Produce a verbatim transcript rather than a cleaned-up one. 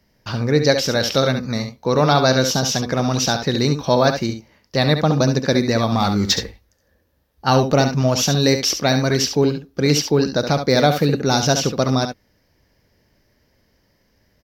Hungry જક્સ રેસ્ટોરન્ટને corona વાયરસના સંક્રમણ સાથે લિંક હોવાથી તેને પણ બંધ કરી દેવામાં આવ્યું છે. આ ઉપરાંત motion lakhs primary school, pre school તથા પેરાફિલ્ડ પ્લાઝા સુપરમાર્કેટ